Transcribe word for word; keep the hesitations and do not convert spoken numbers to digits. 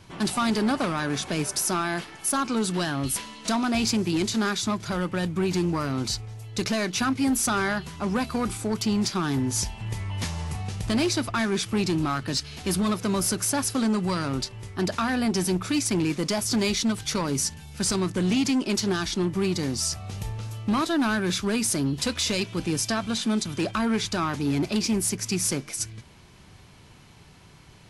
and find another Irish-based sire, Sadler's Wells, dominating the international thoroughbred breeding world. Declared champion sire a record fourteen times. The native Irish breeding market is one of the most successful in the world, and Ireland is increasingly the destination of choice for some of the leading international breeders. Modern Irish racing took shape with the establishment of the Irish Derby in eighteen sixty-six.